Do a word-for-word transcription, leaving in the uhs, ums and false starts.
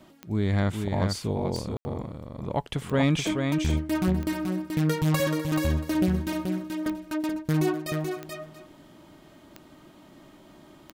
We have we also, also uh, the octave the range. Octave range.